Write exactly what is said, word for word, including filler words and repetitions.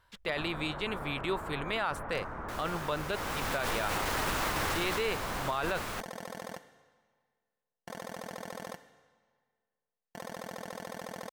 television video फिल्में आस्तै अनुबंधत कीता गेआ हा, जेह्‌दे मालक